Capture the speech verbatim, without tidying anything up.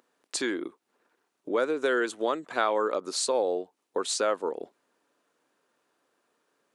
two. Whether there is one power of the soul or several.